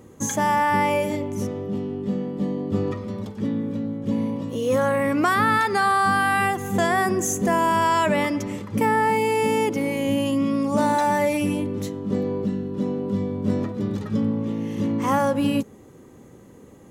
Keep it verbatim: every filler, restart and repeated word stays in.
sides. You're my north and star and guiding light. How beautiful.